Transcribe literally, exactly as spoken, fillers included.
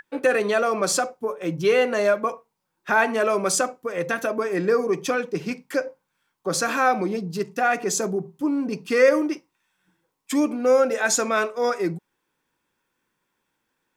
yontere nyalawma sappo e jeenayaɓo ha nyalawma sappo e tataɓo e lewru colte hikka ko saha mo yejjittaake sabu pundi kewndi cuudnondi asaman o e